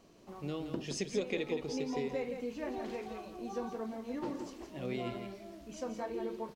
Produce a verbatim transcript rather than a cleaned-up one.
Non, je ne sais plus à quelle époque c'était. Mon père était jeune, ils ont promené l'ours. Ah oui. Ils sont allés à le porter.